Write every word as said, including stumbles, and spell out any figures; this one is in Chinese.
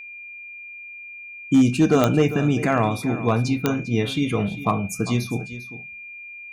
已知的内分泌干扰素烷基酚也是一种仿雌激素。